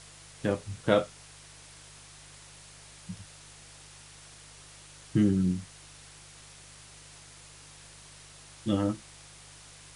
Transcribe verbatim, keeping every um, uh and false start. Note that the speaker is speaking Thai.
ครับครับอืมนะฮะ